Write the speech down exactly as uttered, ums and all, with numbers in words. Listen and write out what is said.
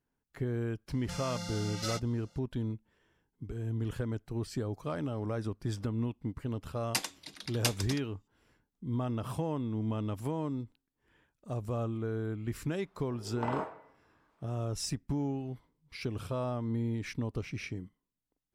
כתמיכה בוולדימיר פוטין במלחמת רוסיה-אוקראינה. אולי זאת הזדמנות מבחינתך להבהיר מה נכון ומה נבון, אבל לפני כל זה, הסיפור שלך משנות ה-שישים.